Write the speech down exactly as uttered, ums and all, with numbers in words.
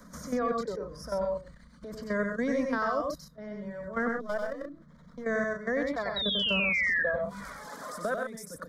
C O two. So if you're breathing out and you're warm-blooded, you're very attractive to a mosquito. So that makes the